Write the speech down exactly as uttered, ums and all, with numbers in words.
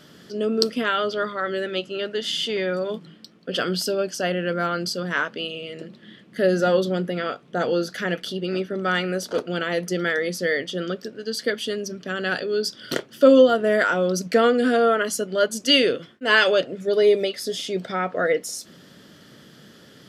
No moo cows are harmed in the making of the shoe, which I'm so excited about and so happy, and because that was one thing I, that was kind of keeping me from buying this, but when I did my research and looked at the descriptions and found out it was faux leather, I was gung-ho and I said, let's do. That what really makes the shoe pop are its